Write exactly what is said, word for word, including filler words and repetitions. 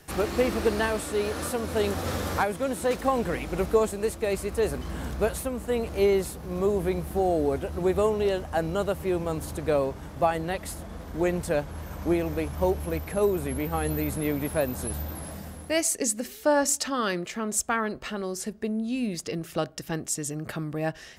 But people can now see something, I was going to say concrete, but of course in this case it isn't. But something is moving forward. We've only a, another few months to go. By next winter, we'll be hopefully cosy behind these new defences. This is the first time transparent panels have been used in flood defences in Cumbria.